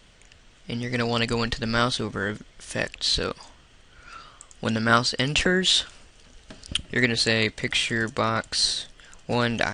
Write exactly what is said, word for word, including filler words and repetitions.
and you're going to want to go into the mouse over effect. So when the mouse enters, you're going to say picture box one